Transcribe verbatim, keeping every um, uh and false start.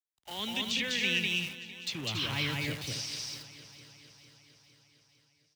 on the journey to a higher place.